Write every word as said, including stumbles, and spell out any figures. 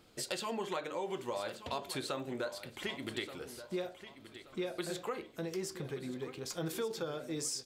It's, it's almost like an overdrive up to something that's completely ridiculous. Yeah, yeah, which is great. And it is completely ridiculous. And the filter is